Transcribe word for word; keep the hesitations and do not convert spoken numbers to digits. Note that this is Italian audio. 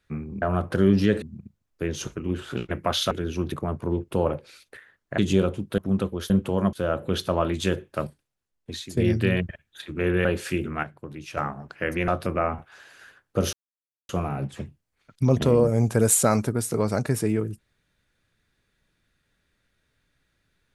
mh, è una trilogia che penso che lui ne passa e risulti come produttore. Si gira tutto appunto a questo intorno a questa valigetta che si Sì. vede, si vede ai film, ecco, diciamo, che è vietata da personaggi. Molto E interessante questa cosa, anche se io il